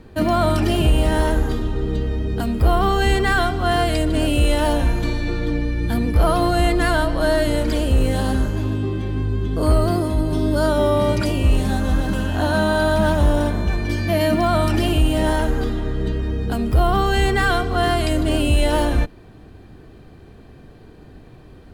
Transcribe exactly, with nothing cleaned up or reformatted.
I'm going out with me, yeah. I'm going out with me, yeah. Ooh, oh, me, yeah. Hey, oh, me, yeah. I'm going out with me, yeah.